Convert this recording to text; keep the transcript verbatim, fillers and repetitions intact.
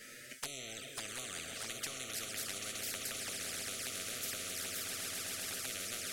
Or online. I mean, Johnny was obviously already set up online, but you know, their servers, you know, that